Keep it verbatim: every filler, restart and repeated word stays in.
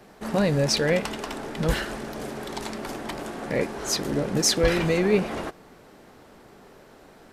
climb this, right? Nope. Alright, so we're going this way, maybe?